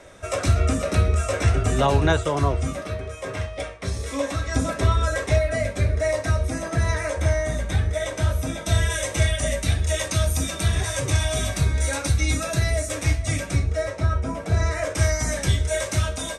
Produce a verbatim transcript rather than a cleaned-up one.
Loudness on off.